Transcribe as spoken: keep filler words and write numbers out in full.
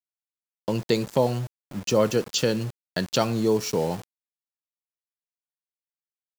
Ng Teng Fong, Georgette Chen, and Zhang Youshuo.